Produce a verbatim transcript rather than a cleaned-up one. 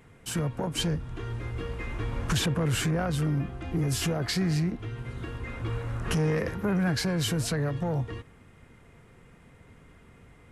σου απόψε που σε παρουσιάζουν γιατί σου αξίζει και πρέπει να ξέρεις ότι σε αγαπώ.